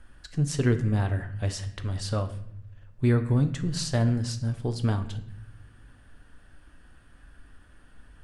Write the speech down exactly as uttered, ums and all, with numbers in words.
Let's consider the matter, I said to myself. We are going to ascend the Sneffels mountain.